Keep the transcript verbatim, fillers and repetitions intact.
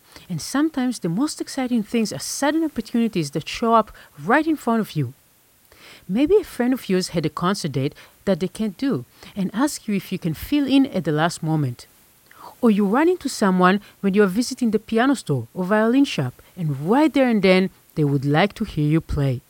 And sometimes the most exciting things are sudden opportunities that show up right in front of you. Maybe a friend of yours had a concert date that they can't do and ask you if you can fill in at the last moment. Or you run into someone when you are visiting the piano store or violin shop, and right there and then they would like to hear you play.